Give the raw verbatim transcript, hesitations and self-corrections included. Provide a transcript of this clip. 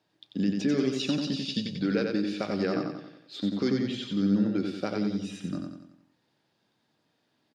Les théories scientifiques de l'abbé Faria sont connues sous le nom de faryisme.